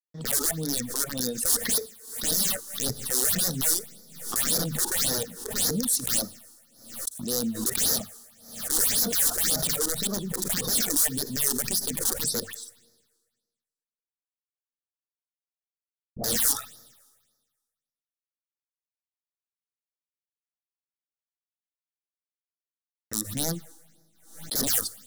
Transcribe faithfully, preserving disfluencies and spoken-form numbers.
música de música